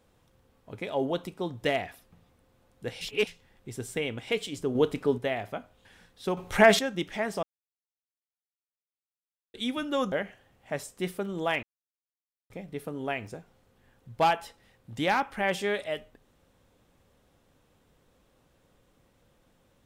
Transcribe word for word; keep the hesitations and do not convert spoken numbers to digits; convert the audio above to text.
Okay, or vertical depth. The H is the same. H is the vertical depth. Huh? So pressure depends on, even though there has different length, okay, different lengths, huh? But their pressure at